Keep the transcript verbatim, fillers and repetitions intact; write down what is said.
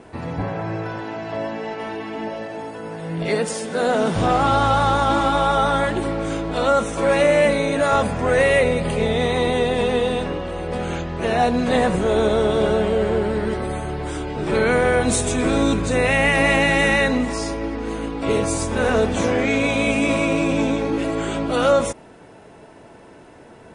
It's the heart afraid of breaking that never learns to dance. It's the dream